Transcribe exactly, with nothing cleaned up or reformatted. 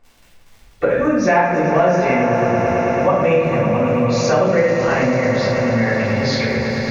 But who exactly was Daniel Boone, and what made him one of the most celebrated pioneers in American history?